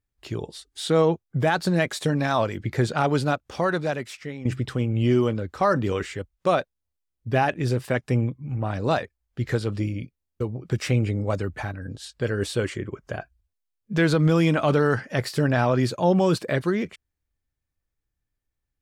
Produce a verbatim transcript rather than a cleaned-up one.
molecules. So that's an externality because I was not part of that exchange between you and the car dealership, but that is affecting my life because of the, the, the changing weather patterns that are associated with that. There's a million other externalities. Almost every